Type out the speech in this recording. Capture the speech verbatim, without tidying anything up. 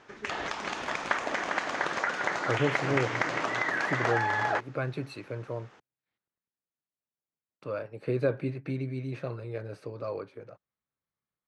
我这其实也记不得名字，一般就几分钟。对，你可以在哔哩哔哩哔哩上能应该能搜到，我觉得。